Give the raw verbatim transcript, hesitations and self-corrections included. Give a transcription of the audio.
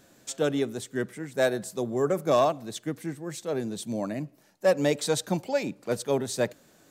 study of the Scriptures, that it's the Word of God, the Scriptures we're studying this morning, that makes us complete. Let's go to Second